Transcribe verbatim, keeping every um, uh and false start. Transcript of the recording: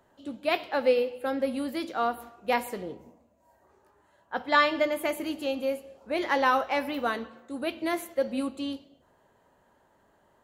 to get away from the usage of gasoline. Applying the necessary changes will allow everyone to witness the beauty